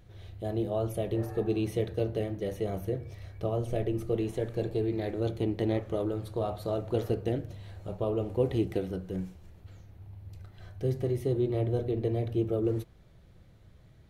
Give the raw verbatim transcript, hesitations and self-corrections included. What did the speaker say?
यानी all settings को भी रीसेट करते हैं जैसे यहाँ से, तो ऑल सेटिंग्स को रीसेट करके भी नेटवर्क इंटरनेट प्रॉब्लम्स को आप सॉल्व कर सकते हैं और प्रॉब्लम को ठीक कर सकते हैं। तो इस तरीके से भी नेटवर्क इंटरनेट की प्रॉब्लम्स